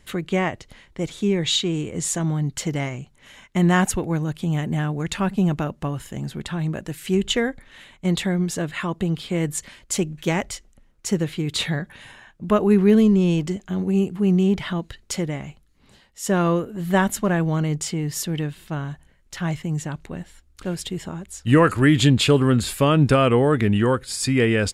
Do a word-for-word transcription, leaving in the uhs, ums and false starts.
forget that he or she is someone today. And that's what we're looking at now. We're talking about both things. We're talking about the future in terms of helping kids to get to the future, but we really need uh, we we need help today. So that's what I wanted to sort of uh, tie things up with, those two thoughts. York Region Children's Fund dot org and York C A S